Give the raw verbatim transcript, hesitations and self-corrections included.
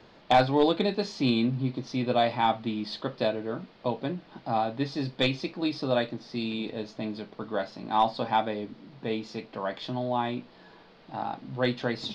As we're looking at the scene, you can see that I have the script editor open. Uh, this is basically so that I can see as things are progressing. I also have a basic directional light, uh, ray trace